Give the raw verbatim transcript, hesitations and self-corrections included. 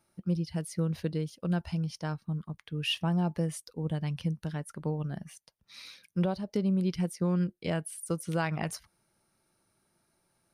Meditation für dich, unabhängig davon, ob du schwanger bist oder dein Kind bereits geboren ist. Und dort habt ihr die Meditation jetzt sozusagen als